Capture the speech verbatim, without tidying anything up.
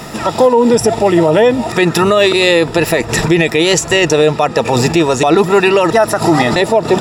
Acolo unde este polivalent. Pentru noi e perfect. Bine că este, să vedem partea pozitivă a lucrurilor. Viața cum e? E foarte